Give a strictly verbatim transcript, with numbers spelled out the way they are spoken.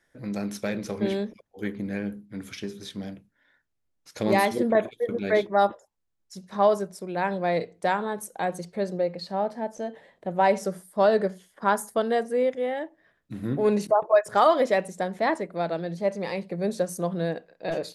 Und dann zweitens auch nicht Mhm. originell, wenn du verstehst, was ich meine. Das kann man Ja, ich finde, bei Prison Break war die Pause zu lang, weil damals, als ich Prison Break geschaut hatte, da war ich so voll gefasst von der Serie. Mhm. Und ich war voll traurig, als ich dann fertig war damit. Ich hätte mir eigentlich gewünscht, dass es noch eine äh,